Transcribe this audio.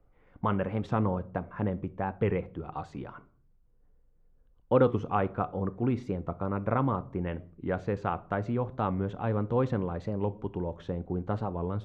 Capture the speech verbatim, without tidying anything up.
Mannerheim sanoo, että hänen pitää perehtyä asiaan. Odotusaika on kulissien takana dramaattinen, ja se saattaisi johtaa myös aivan toisenlaiseen lopputulokseen kuin tasavallan